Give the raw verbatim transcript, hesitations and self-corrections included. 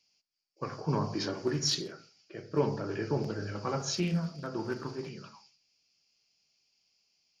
Qualcuno avvisa la polizia, che è pronta per irrompere nella palazzina da dove provenivano.